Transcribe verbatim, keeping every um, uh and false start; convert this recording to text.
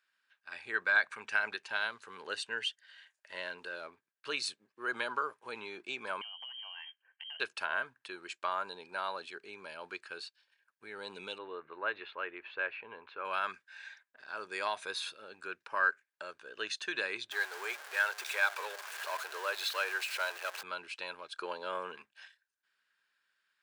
I hear back from time to time from listeners, and uh, please remember when you email me of time to respond and acknowledge your email, because we are in the middle of the legislative session, and so I'm out of the office a good part of at least two days during the week down at the Capitol, talking to legislators, trying to help them understand what's going on and